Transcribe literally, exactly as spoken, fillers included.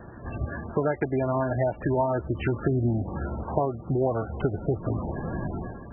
So that could be an hour and a half, two hours that you're feeding hard water to the system.